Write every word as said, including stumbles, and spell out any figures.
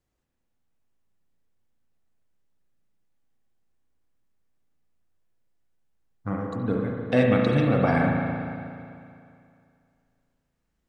Ờ, cũng được á. Ê mà tôi thấy ngoài bà